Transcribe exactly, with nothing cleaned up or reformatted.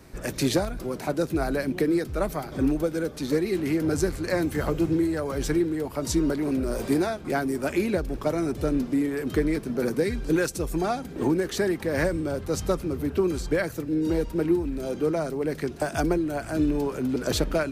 التجارة، وتحدثنا على إمكانية رفع المبادرة التجارية اللي هي ما زالت الآن في حدود مئة وعشرين مئة وخمسين مليون دينار، يعني ضئيلة مقارنة بإمكانية البلدين. الاستثمار، هناك شركة هامة تستثمر في تونس بأكثر من مئة مليون دولار، ولكن أملنا أن الأشقاء